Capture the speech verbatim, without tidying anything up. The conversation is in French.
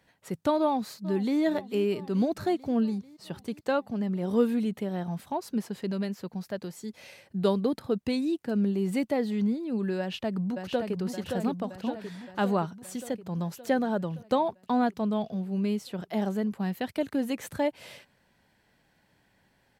Cette tendance de lire et de montrer qu'on lit sur TikTok, on aime les revues littéraires en France, mais ce phénomène se constate aussi dans d'autres pays comme les États-Unis où le hashtag BookTok est aussi très important. À voir si cette tendance tiendra dans le temps. En attendant, on vous met sur r zen point f r quelques extraits